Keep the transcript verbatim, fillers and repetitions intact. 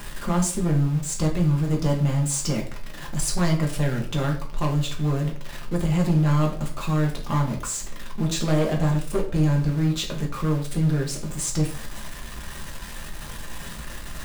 Across the room, stepping over the dead man's stick, a swank affair of dark, polished wood, with a heavy knob of carved onyx, which lay about a foot beyond the reach of the curled fingers of the stiff